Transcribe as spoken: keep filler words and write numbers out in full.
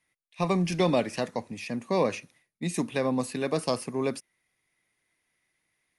თავმჯდომარის არ ყოფნის შემთხვევაში, მის უფლებამოსილებას ასრულებს